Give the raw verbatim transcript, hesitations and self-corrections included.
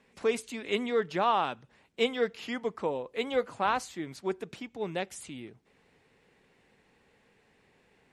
placed you in your job, in your cubicle, in your classrooms with the people next to you.